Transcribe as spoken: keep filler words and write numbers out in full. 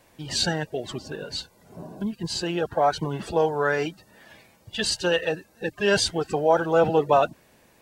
these samples with this. And you can see approximately flow rate. Just uh, at, at this, with the water level at about